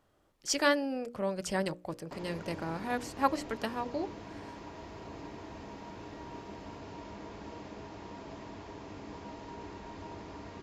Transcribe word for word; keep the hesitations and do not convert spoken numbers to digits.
시간 그런 게 제한이 없거든. 그냥 내가 할, 하고 싶을 때 하고